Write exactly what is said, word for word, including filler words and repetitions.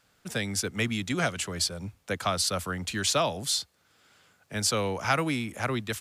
things that maybe you do have a choice in that cause suffering to yourselves. And so how do we how do we differ